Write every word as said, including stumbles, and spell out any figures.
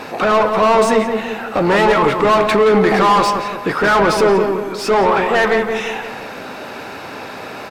palsy, a man that was brought to him because the crowd was so so heavy.